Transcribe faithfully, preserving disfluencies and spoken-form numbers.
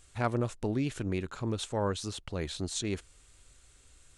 have enough belief in me to come as far as this place and see if